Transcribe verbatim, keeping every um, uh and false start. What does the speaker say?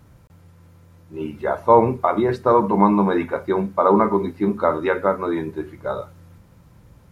Ni Jason había estado tomando medicación para una condición cardíaca no identificada.